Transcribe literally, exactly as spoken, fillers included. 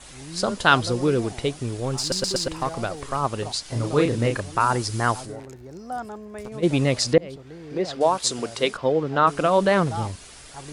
Sometimes the widow would take me one side to talk about Providence and a way to make a body's mouth water. Maybe next day, Miss Watson would take hold and knock it all down again.